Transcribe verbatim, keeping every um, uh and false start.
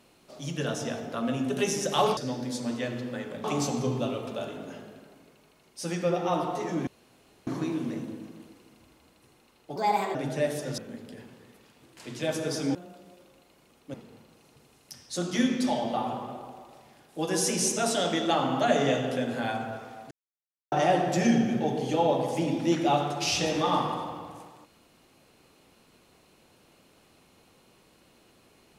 i deras hjärta, men inte precis allt är någonting som har hjälpt mig, men någonting som bubblar upp där inne. Så vi behöver alltid urskiljning. Och då är det här bekräftelse mycket. Bekräftelse mycket. Så Gud talar. Och det sista som jag vill landa egentligen här, är du och jag villig att shema?